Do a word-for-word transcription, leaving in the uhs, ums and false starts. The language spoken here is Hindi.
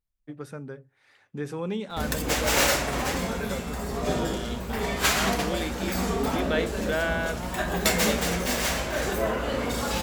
भी पसंद है। जैसे वो नहीं आनंद का वाले डॉक्टर, वो एक ही भाई पूरा